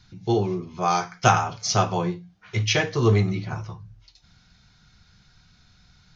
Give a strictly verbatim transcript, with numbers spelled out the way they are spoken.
Bolvak, Tar, Savoy, eccetto dove indicato.